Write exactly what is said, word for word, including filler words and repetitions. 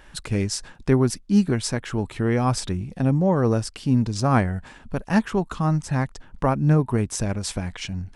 case, there was eager sexual curiosity and a more or less keen desire, but actual contact brought no great satisfaction.